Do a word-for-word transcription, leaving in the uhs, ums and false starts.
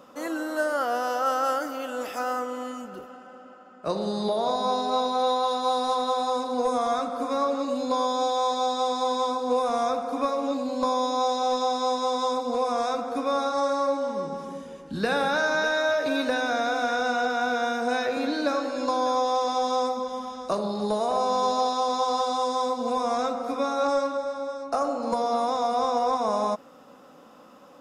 لله الحمد. الله أكبر الله أكبر الله أكبر. لا إله إلا الله. الله أكبر الله.